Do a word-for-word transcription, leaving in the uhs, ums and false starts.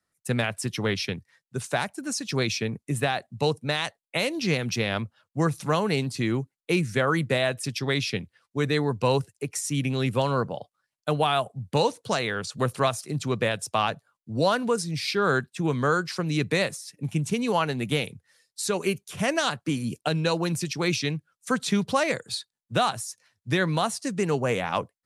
to Matt's situation. The fact of the situation is that both Matt and Jam Jam were thrown into a very bad situation where they were both exceedingly vulnerable. And while both players were thrust into a bad spot, one was ensured to emerge from the abyss and continue on in the game. So it cannot be a no-win situation for two players. Thus, there must have been a way out,